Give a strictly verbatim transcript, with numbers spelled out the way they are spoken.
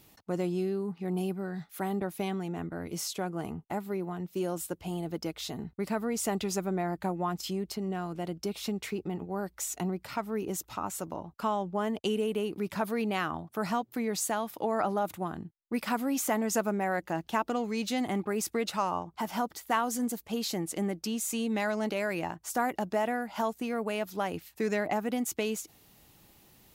Whether you, your neighbor, friend, or family member is struggling, everyone feels the pain of addiction. Recovery Centers of America wants you to know that addiction treatment works and recovery is possible. Call one eight eight eight recovery now for help for yourself or a loved one. Recovery Centers of America, Capital Region, and Bracebridge Hall have helped thousands of patients in the D C, Maryland area start a better, healthier way of life through their evidence-based